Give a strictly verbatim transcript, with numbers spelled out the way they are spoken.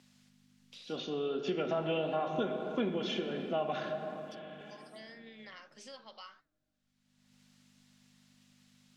就是基本上就让他混混过去了，你知道吧？天哪！可是好吧。